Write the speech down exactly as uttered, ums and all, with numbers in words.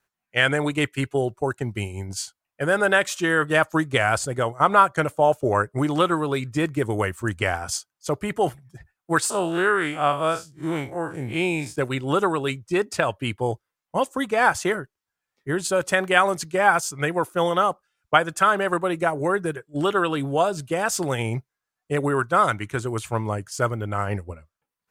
And then we gave people pork and beans. And then the next year, yeah, free gas. And they go, I'm not going to fall for it. And we literally did give away free gas. So people were so leery of us doing pork and beans that we literally did tell people, well, free gas here. Here's uh, ten gallons of gas. And they were filling up. By the time everybody got word that it literally was gasoline, and we were done because it was from like seven to nine or whatever.